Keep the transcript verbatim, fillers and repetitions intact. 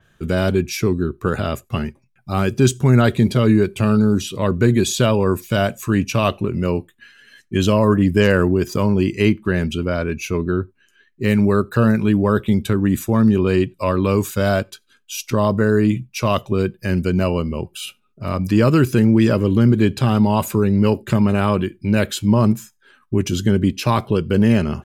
of added sugar per half pint. Uh, at this point, I can tell you at Turner's, our biggest seller, fat-free chocolate milk, is already there with only eight grams of added sugar. And we're currently working to reformulate our low-fat strawberry, chocolate, and vanilla milks. Um, the other thing, we have a limited time offering milk coming out next month, which is going to be chocolate banana.